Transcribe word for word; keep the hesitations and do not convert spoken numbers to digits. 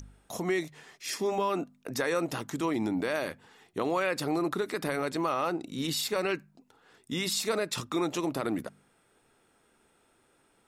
코믹 휴먼 자이언 다큐도 있는데 영화의 장르는 그렇게 다양하지만 이 시간을 이 시간의 접근은 조금 다릅니다.